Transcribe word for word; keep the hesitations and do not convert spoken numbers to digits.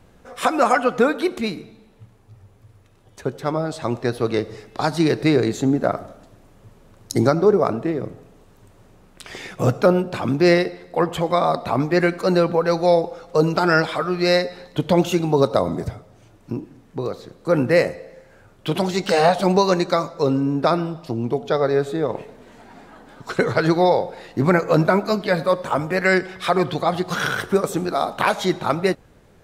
하면 할수록 더 깊이 처참한 상태 속에 빠지게 되어 있습니다. 인간 노력 안 돼요. 어떤 담배 꼴초가 담배를 꺼내보려고 언단을 하루에 두 통씩 먹었다고 합니다. 음, 먹었어요. 그런데 두 통씩 계속 먹으니까 언단 중독자가 되었어요. 그래가지고 이번에 언단 끊기 위해서 또 담배를 하루 두 갑씩 확 피웠습니다. 다시 담배